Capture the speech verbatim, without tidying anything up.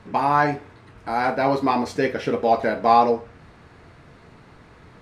Bye. Uh, that was my mistake. I should have bought that bottle.